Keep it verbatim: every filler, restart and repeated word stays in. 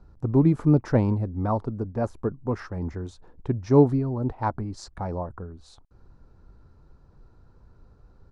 The booty from the train had melted the desperate bushrangers to jovial and happy skylarkers.